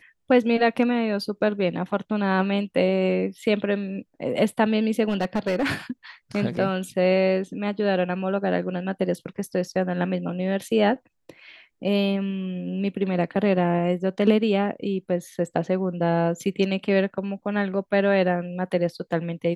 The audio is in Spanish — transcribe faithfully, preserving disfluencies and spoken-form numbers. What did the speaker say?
Pues mira que me dio súper bien, afortunadamente siempre m- e- es también mi segunda carrera, Ok. entonces me ayudaron a homologar algunas materias porque estoy estudiando en la misma universidad. Em, mi primera carrera es de hotelería y pues esta segunda sí tiene que ver como con algo, pero eran materias totalmente